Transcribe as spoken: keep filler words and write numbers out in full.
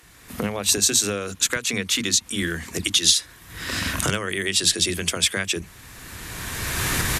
Now watch this. This is uh, scratching a cheetah's ear that itches. I know her ear itches because he's been trying to scratch it.